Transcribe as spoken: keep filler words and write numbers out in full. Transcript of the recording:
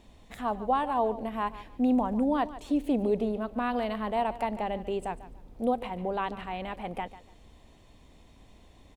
ค่ะเพราะว่าเรานะคะมีหมอนวดที่ฝีมือดีมากๆเลยนะคะได้รับการการันตีจากนวดแผนโบราณไทยนะแผนการ